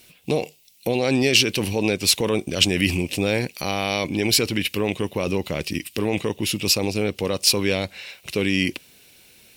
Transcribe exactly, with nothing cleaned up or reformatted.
No, ono ani nie, že je to vhodné, je to skoro až nevyhnutné a nemusia to byť v prvom kroku advokáti. V prvom kroku sú to samozrejme poradcovia, ktorí